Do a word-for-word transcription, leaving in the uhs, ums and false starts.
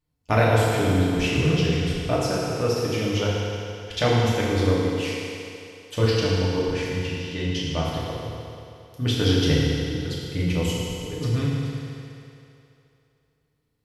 Parę osób się do mnie zgłosiło, zaczęliśmy współpracę, a teraz stwierdziłem, że chciałbym z tego zrobić coś, czemu mogę poświęcić dzień czy dwa w tygodniu. Myślę, że dzień, to jest pięć osób, powiedzmy. Mhm.